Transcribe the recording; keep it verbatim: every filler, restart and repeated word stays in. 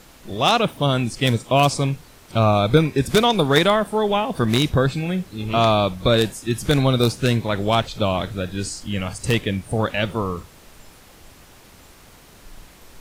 A lot of fun. This game is awesome. Uh, been it's been on the radar for a while for me personally, mm-hmm. uh, but it's it's been one of those things like Watch Dogs that just you know has taken forever.